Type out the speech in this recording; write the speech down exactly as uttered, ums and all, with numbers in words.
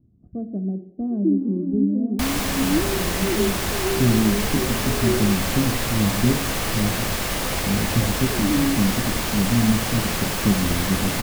Parfois, ça ne matche pas avec les besoins.